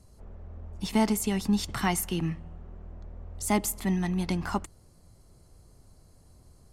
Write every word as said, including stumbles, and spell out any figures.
Ich werde sie euch nicht preisgeben, selbst wenn man mir den Kopf